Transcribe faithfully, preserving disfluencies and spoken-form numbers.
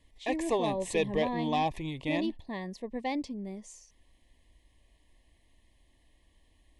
She Excellent, said Breton, mind laughing again. Many plans for preventing this.